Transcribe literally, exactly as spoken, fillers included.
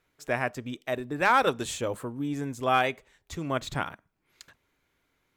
that had to be edited out of the show for reasons like too much time.